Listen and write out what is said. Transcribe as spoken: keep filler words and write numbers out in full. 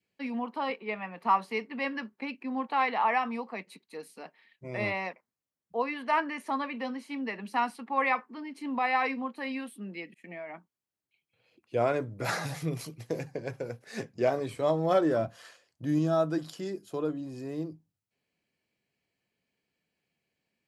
Yumurta yememi tavsiye etti. Benim de pek yumurtayla aram yok açıkçası. Hıı. Eee, o yüzden de sana bir danışayım dedim. Sen spor yaptığın için bayağı yumurta yiyorsun diye düşünüyorum. Yani ben yani şu an var ya, dünyadaki sorabileceğin